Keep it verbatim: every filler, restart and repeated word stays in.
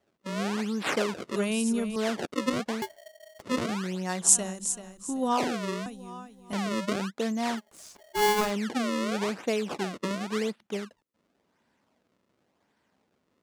So strain your breath together. Tell me, I said, who are you? And they bent their necks. When to me their faces they had lifted.